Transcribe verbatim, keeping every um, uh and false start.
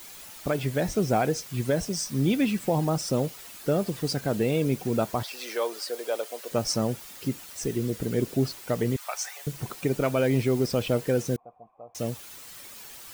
para diversas áreas, diversos níveis de formação, tanto fosse acadêmico, da parte de jogos assim, ligado à computação, que seria o meu primeiro curso que eu acabei me fazendo, porque eu queria trabalhar em jogo, eu só achava que era ciência da computação.